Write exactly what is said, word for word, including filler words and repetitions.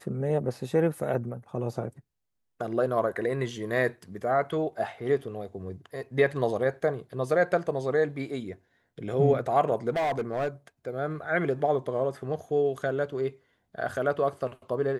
في المية بس شرب فأدمن خلاص على كده. الله ينور عليك، لان الجينات بتاعته اهلته ان هو يكون مدمن. ديت النظريه الثانيه. النظريه الثالثه النظريه البيئيه، اللي هو مم. اتعرض لبعض المواد، تمام، عملت بعض التغيرات في مخه وخلته ايه، آه، خلته اكثر قابله